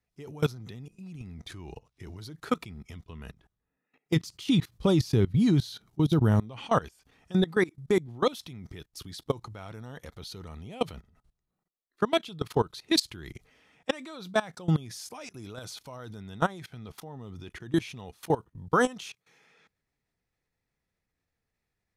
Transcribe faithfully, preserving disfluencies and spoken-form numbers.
It wasn't an eating tool, it was a cooking implement. Its chief place of use was around the hearth and the great big roasting pits we spoke about in our episode on the oven. For much of the fork's history, and it goes back only slightly less far than the knife in the form of the traditional forked branch,